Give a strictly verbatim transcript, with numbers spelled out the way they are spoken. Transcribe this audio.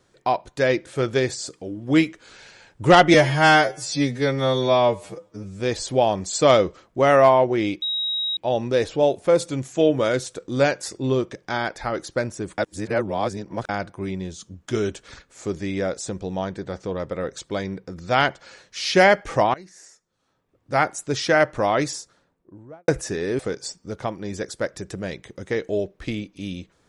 update for this week. Grab your hats, you're gonna love this one. So, where are we on this? Well, first and foremost, let's look at how expensive rising ad green is good for the uh, simple-minded. I thought I better explain that. Share price, that's the share price relative it's the company's expected to make, okay, or P E